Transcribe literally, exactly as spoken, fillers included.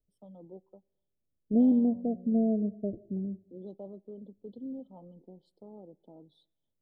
Só na boca. Não, não faço mal, não faço mal. Eu já estava pronta para dormir, realmente é esta hora, tarde.